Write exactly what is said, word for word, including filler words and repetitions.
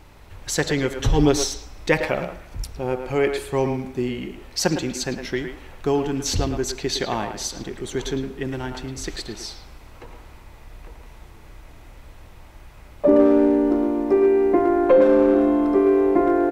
a setting of Thomas Dekker, a poet from the seventeenth century, Golden Slumbers Kiss Your Eyes, and it was written in the nineteen sixties.